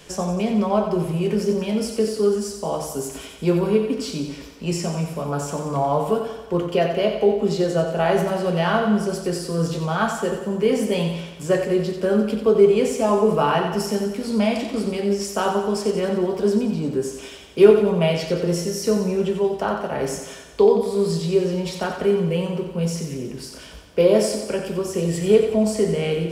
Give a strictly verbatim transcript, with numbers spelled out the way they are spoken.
menor do vírus e menos pessoas expostas. E eu vou repetir, isso é uma informação nova, porque até poucos dias atrás nós olhávamos as pessoas de máscara com desdém, desacreditando que poderia ser algo válido, sendo que os médicos mesmos estavam aconselhando outras medidas. Eu, como médica, preciso ser humilde e voltar atrás. Todos os dias a gente está aprendendo com esse vírus. Peço para que vocês reconsiderem